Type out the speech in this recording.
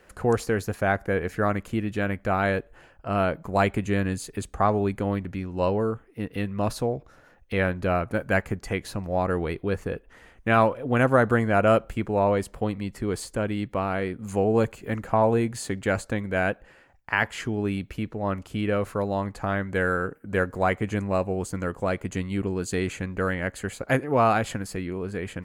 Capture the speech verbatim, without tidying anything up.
Of course, there's the fact that if you're on a ketogenic diet, uh, glycogen is, is probably going to be lower in, in muscle, and uh, that, that could take some water weight with it. Now, whenever I bring that up, people always point me to a study by Volek and colleagues suggesting that actually people on keto for a long time, their their glycogen levels and their glycogen utilization during exercise, well, I shouldn't say utilization,